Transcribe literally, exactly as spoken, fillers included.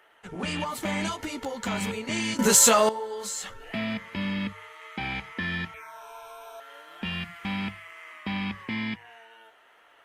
We won't spare no people cause we need the souls.